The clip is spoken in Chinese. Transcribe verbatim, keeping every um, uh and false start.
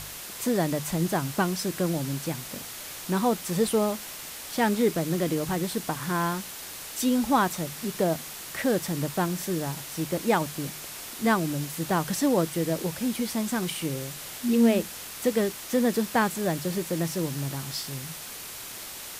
自然的成长方式跟我们讲的，然后只是说像日本那个流派就是把它精化成一个课程的方式啊，几个要点让我们知道。可是我觉得我可以去山上学，因为这个真的就是大自然，就是真的是我们的老师。